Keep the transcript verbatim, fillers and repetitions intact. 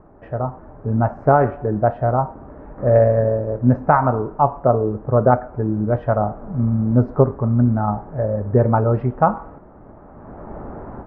المساج للبشرة. بنستعمل أفضل برودكت للبشرة، نذكركم منها ديرمالوجيكا.